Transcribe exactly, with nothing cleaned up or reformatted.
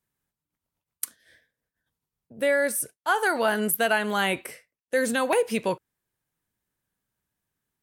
There's other ones that I'm like, there's no way people